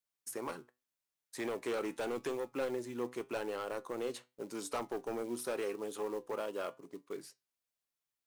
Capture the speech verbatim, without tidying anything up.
este man, sino que ahorita no tengo planes y lo que planeaba era con ella, entonces tampoco me gustaría irme solo por allá porque pues